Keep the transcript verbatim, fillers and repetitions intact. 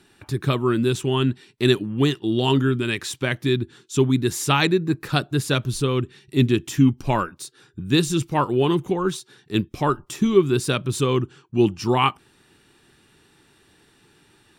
to cover in this one, and it went longer than expected. So we decided to cut this episode into two parts. This is part one, of course, and part two of this episode will drop